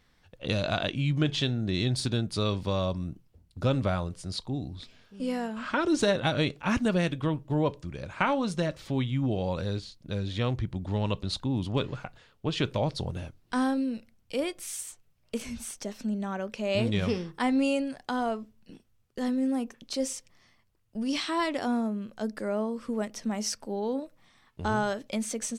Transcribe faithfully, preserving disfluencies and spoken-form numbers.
Uh, you mentioned the incidents of um, gun violence in schools. Yeah. How does that, I mean, I never had to grow grow up through that. How is that for you all as as young people growing up in schools? What What's your thoughts on that? Um, it's it's definitely not okay. Yeah. I mean, uh, I mean, like, just, we had um a girl who went to my school uh, mm-hmm. in sixth